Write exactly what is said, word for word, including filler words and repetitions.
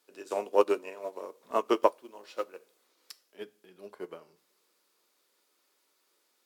à des endroits donnés. On va un peu partout dans le Chablais. Et, et donc, euh, ben,